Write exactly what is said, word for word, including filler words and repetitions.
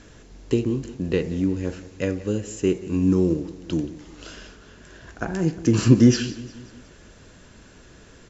thing that you have ever said no to. I think this